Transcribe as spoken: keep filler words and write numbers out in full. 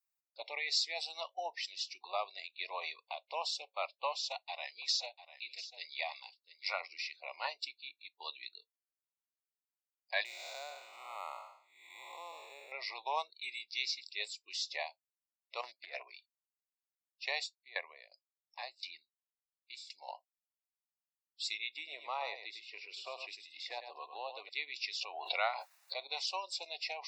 которое связано общностью главных героев Атоса, Портоса, Арамиса и Д'Артаньяна, жаждущих романтики и подвигов. Прожил он или десять лет спустя. Том первый. Часть первая. Один. Письмо. В середине мая тысяча шестьсот шестидесятого года в девять часов утра, когда солнце, начавшее